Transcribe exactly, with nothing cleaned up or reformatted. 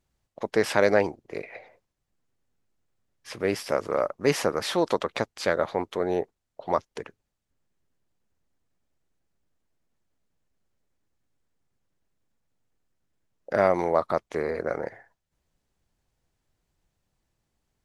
固定されないんで、ベイスターズは、ベイスターズはショートとキャッチャーが本当に困ってる。ああ、もう若手だね。